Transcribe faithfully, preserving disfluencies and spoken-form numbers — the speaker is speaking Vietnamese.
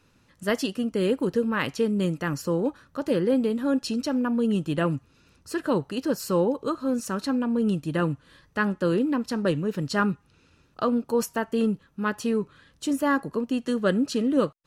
Giá trị kinh tế của thương mại trên nền tảng số có thể lên đến hơn chín trăm năm mươi nghìn tỷ đồng. Xuất khẩu kỹ thuật số ước hơn sáu trăm năm mươi nghìn tỷ đồng, tăng tới năm trăm bảy mươi phần trăm. Ông Konstantin Matthew, chuyên gia của công ty tư vấn chiến lược